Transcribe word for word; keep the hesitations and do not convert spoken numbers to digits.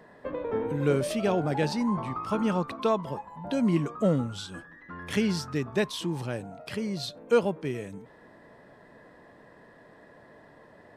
Le Figaro Magazine du premier octobre deux mille onze. Crise des dettes souveraines, crise européenne.